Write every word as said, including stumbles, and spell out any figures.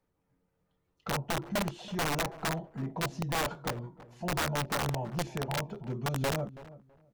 Quant aux pulsions, Lacan les considère comme fondamentalement différentes de besoins.